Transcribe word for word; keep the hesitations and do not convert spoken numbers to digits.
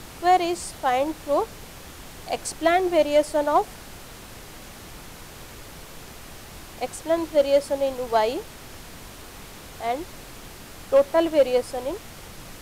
Where is find through explain variation of explain variation in y and total variation in